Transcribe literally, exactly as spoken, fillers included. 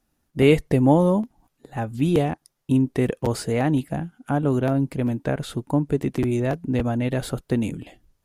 De este modo, la vía interoceánica ha logrado incrementar su competitividad de manera sostenible.